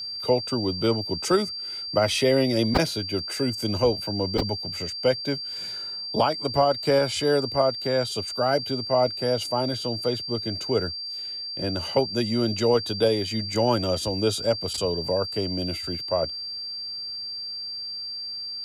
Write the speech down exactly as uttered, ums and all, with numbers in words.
Culture with Biblical Truth by sharing a message of truth and hope from a biblical perspective. Like the podcast, share the podcast, subscribe to the podcast, find us on Facebook and Twitter, and hope that you enjoy today as you join us on this episode of R K Ministries Podcast.